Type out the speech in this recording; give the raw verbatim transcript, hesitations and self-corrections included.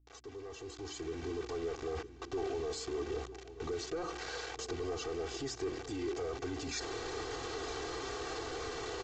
Чтобы нашим слушателям было понятно, кто у нас сегодня в гостях, чтобы наши анархисты и э, политические...